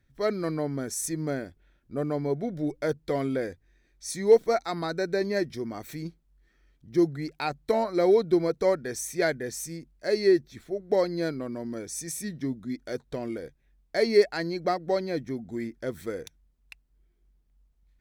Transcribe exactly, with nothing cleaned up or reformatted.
ƒe nɔnɔme si me nɔnɔme bubu etɔ̃ le siwo ƒe amadede nye dzomafi. Dzogoe atɔ̃ le wo dometɔ ɖe sia ɖe si eye dziƒogbɔ nye nɔnɔme si si dzogoe etɔ̃ le eye anyigbagbɔ nye dzogoe eve.